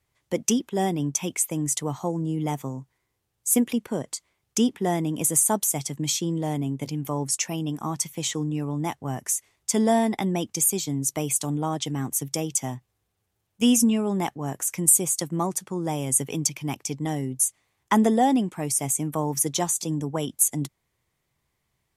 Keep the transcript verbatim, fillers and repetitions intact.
But deep learning takes things to a whole new level. Simply put, deep learning is a subset of machine learning that involves training artificial neural networks to learn and make decisions based on large amounts of data. These neural networks consist of multiple layers of interconnected nodes, and the learning process involves adjusting the weights and